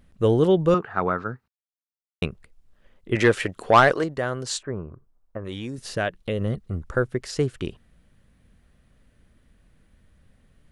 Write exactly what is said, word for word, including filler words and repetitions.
The little boat, however, sank. It drifted quietly down the stream, and the youth sat in it in perfect safety.